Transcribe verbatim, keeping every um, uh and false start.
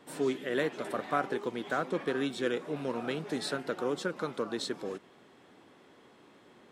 Fui eletto a far parte del comitato per erigere un monumento in Santa Croce al Cantor dei Sepolcri.